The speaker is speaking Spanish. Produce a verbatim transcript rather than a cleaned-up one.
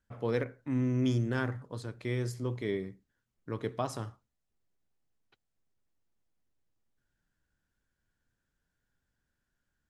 poder minar, o sea, ¿qué es lo que, lo que pasa?